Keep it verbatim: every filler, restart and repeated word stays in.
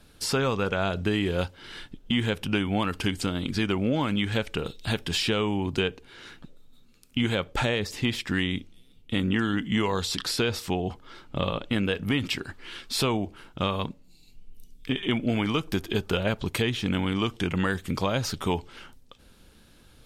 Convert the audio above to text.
sell that idea, you have to do one or two things. Either one, you have to have to show that you have past history and you're you are successful uh, in that venture. So uh, it, when we looked at, at the application and we looked at American Classical,